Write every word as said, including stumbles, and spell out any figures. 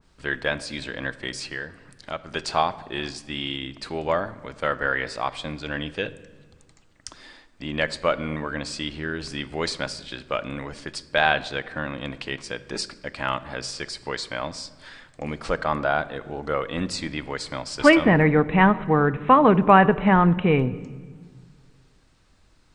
Their dense user interface here. Up at the top is the toolbar with our various options underneath it. The next button we're going to see here is the voice messages button with its badge that currently indicates that this account has six voicemails. When we click on that, it will go into the voicemail system. Please enter your password followed by the pound key.